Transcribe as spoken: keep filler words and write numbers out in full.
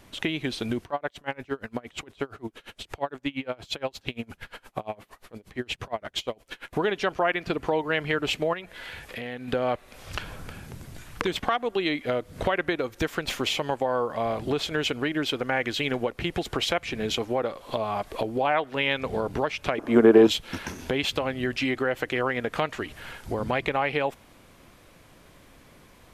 who's the new products manager, and Mike Switzer, who's part of the uh, sales team uh, from the Pierce products. So we're going to jump right into the program here this morning, and uh, there's probably uh, quite a bit of difference for some of our uh, listeners and readers of the magazine of what people's perception is of what a, uh, a wildland or a brush type unit is based on your geographic area in the country. Where Mike and I hail